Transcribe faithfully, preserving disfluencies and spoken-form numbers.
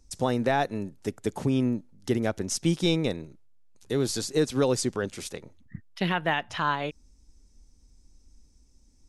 explained that, and the, the Queen getting up and speaking, and it was just, it's really super interesting to have that tie.